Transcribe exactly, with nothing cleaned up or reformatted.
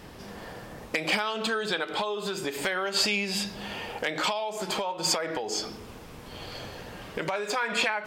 encounters and opposes the Pharisees, and calls the twelve disciples. And by the time chapter